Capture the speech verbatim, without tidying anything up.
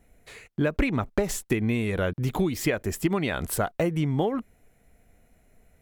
La prima peste nera di cui si ha testimonianza è di molto